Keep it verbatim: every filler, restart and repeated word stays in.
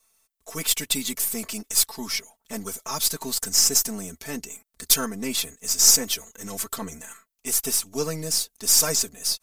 Quick strategic thinking is crucial, and with obstacles consistently impending, determination is essential in overcoming them. It's this willingness, decisiveness,